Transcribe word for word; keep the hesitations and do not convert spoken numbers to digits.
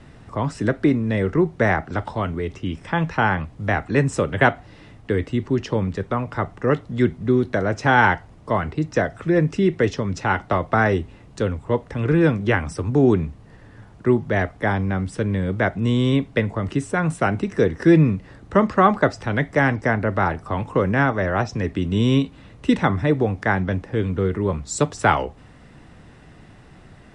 ของศิลปินในรูปแบบละครเวทีข้างทางแบบเล่นสดนะครับโดยที่ผู้ชมจะต้องขับรถหยุดดูแต่ละฉากก่อนที่จะเคลื่อนที่ไปชมฉากต่อไปจนครบทั้งเรื่องอย่างสมบูรณ์รูปแบบการนำเสนอแบบนี้เป็นความคิดสร้างสรรค์ที่เกิดขึ้นพร้อมๆกับสถานการณ์การระบาดของโคโรนาไวรัสในปีนี้ที่ทำให้วงการบันเทิงโดยรวมซบเซา